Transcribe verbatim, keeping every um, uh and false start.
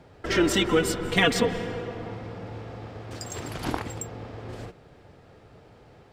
Action sequence cancelled.